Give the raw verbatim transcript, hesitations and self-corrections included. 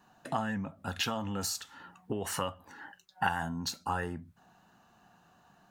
I'm a journalist, author, and I